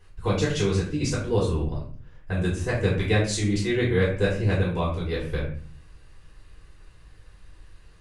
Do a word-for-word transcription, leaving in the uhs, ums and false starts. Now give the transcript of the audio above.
The conjecture was at least a plausible one, and the detective began to seriously regret that he had embarked on the affair.